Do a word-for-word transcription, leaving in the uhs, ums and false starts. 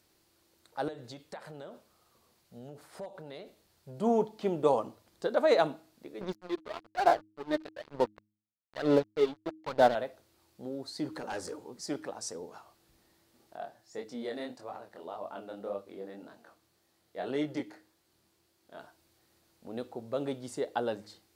alal ji tax na mu foog ne duut kim doon te dafay am di nga gis nit am dara nekk ay mbokk yàlla xëy jox ko dara rek mu surclassé wu surclassé wu waaw ah c'est ci yeneen tabarakallahu àndandoo ak yeneen nangam yàlla lay dikk ah mu ne ko ba nga gisee alal ji